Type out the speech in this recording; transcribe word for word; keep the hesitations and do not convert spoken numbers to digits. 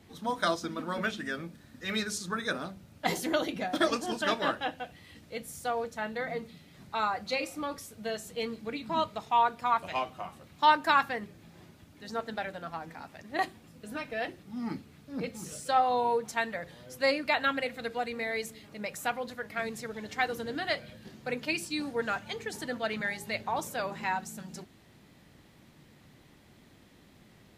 Smokehouse in Monroe, Michigan. Amy, this is pretty good, huh? It's really good. let's let's go for it. It's so tender, and uh, Jay smokes this in, what do you call it? The hog coffin. The hog coffin. Hog coffin. There's nothing better than a hog coffin. Isn't that good? Mm. It's so tender. So they got nominated for their Bloody Marys. They make several different kinds here. We're going to try those in a minute. But in case you were not interested in Bloody Marys, they also have some